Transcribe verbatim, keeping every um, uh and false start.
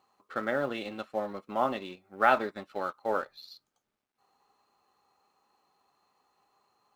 primarily in the form of monody rather than for a chorus.